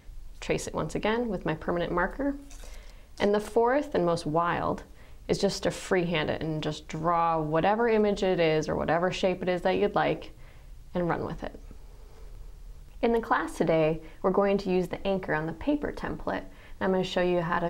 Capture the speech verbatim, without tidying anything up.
Trace it once again with my permanent marker. And the fourth and most wild is just to freehand it and just draw whatever image it is or whatever shape it is that you'd like and run with it. In the class today, we're going to use the anchor on the paper template. And I'm going to show you how to